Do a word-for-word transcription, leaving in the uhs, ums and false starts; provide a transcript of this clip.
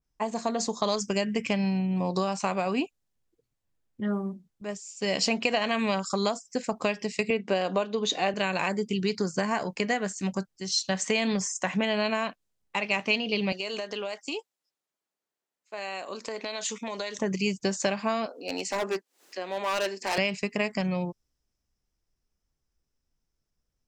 عايزة اخلص وخلاص، بجد كان موضوع صعب قوي. اه. بس عشان كده انا ما خلصت فكرت في فكرة ب- برضو مش قادرة على قعدة البيت والزهق وكده، بس ما كنتش نفسيا مستحملة ان انا ارجع تاني للمجال ده دلوقتي. فقلت ان انا اشوف موضوع التدريس ده. الصراحة يعني صاحبة ماما عرضت عليا الفكرة، كانوا